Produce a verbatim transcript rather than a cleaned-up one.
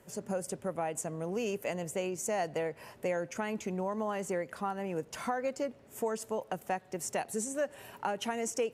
supposed to provide some relief, and as they said, they're they are trying to normalize their economy with targeted, forceful, effective steps. This is the uh, China State